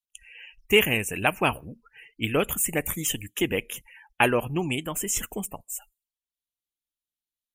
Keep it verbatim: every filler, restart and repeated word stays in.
Thérèse Lavoie-Roux est l'autre sénatrice du Québec alors nommée dans ces circonstances.